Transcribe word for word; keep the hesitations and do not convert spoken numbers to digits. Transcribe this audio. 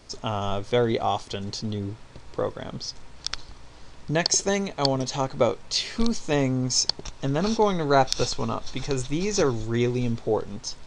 uh, very often to new programs. Next thing, I want to talk about two things, and then I'm going to wrap this one up, because these are really important.